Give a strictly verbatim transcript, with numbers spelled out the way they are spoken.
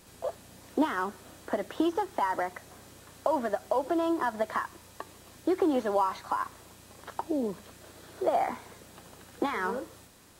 Now, put a piece of fabric over the opening of the cup. You can use a washcloth. Ooh. There. Now,